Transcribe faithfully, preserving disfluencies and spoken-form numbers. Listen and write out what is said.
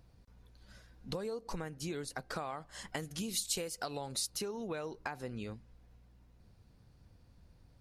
Doyle commandeers a car and gives chase along Stillwell Avenue.